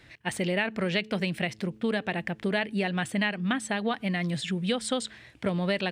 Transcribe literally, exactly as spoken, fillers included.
acelerar proyectos de infraestructura para capturar y almacenar más agua en años lluviosos, promover la